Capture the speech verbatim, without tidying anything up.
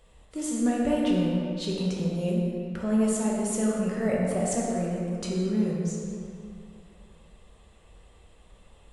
"This is my bedroom," she continued, pulling aside the silken curtains that separated the two rooms.